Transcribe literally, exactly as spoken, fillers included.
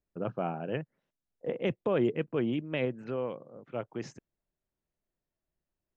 da fare, e, e poi, e poi in mezzo, fra queste